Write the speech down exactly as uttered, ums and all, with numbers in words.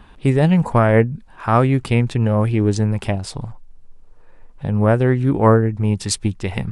He then inquired how you came to know he was in the castle, and whether you ordered me to speak to him.